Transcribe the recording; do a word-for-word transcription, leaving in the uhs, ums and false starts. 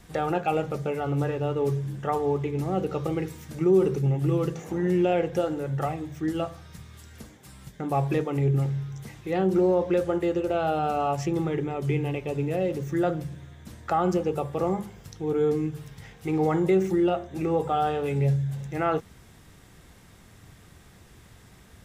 தேவைன்னா colour paper அந்த மாதிரி ஏதாவது ட்ராவை ஒட்டிக்கணும். அதுக்கப்புறமேட்டு க்ளூ எடுத்துக்கணும். க்ளூ எடுத்து ஃபுல்லாக எடுத்து அந்த ட்ராயிங் ஃபுல்லாக நம்ம அப்ளை பண்ணிடணும். ஏன் க்ளூ அப்ளை பண்ணிட்டு எதுக்கடா அசிங்கமாயிடுமே அப்படின்னு நினைக்காதீங்க. இது ஃபுல்லாக காஞ்சதுக்கப்புறம் ஒரு நீங்கள் ஒன் டே ஃபுல்லாக க்ளூவை காய வைங்க. ஏன்னா